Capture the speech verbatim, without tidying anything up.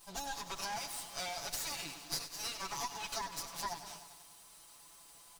verborgen bedrijf. Uh, het vee zit hier aan de andere kant van